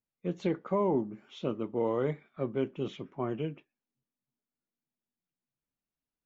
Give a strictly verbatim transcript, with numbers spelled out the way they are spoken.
"It's a code," said the boy, a bit disappointed.